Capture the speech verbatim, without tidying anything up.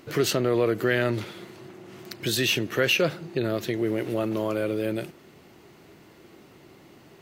Put us under a lot of ground position pressure. You know, I think we went one nine out of there. And that